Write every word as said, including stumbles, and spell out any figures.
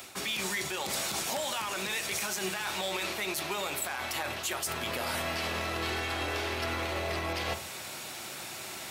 be rebuilt. Hold on a minute, because in that moment, things will in fact have just begun.